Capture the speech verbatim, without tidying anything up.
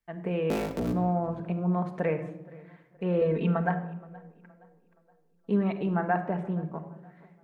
de unos, en unos tres eh, y mandaste, y, me, y mandaste a cinco.